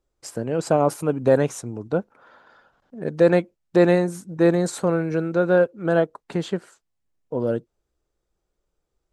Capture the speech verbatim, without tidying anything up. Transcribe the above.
isteniyor. Sen aslında bir deneksin burada. E, denek deneyin, deneyin sonucunda da merak keşif olarak